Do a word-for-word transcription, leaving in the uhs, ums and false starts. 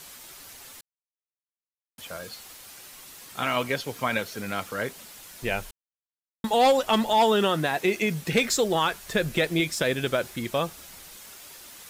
I don't know. I guess we'll find out soon enough, right? Yeah. I'm all I'm all in on that. It, it takes a lot to get me excited about FIFA.